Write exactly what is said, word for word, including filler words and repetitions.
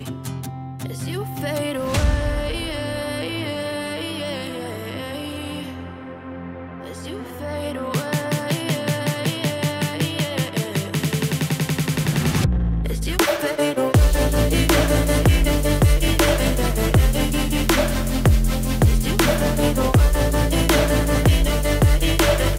as you fade away, as you fade away, as you fade away.